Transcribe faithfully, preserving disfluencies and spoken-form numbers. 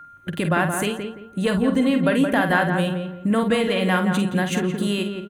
کے بعد سے یہود نے بڑی تعداد میں نوبل انعام جیتنا شروع کیے۔